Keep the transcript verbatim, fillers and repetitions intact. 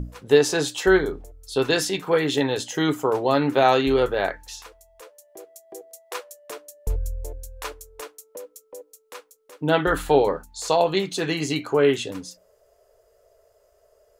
This is true, so this equation is true for one value of x. Number four, solve each of these equations.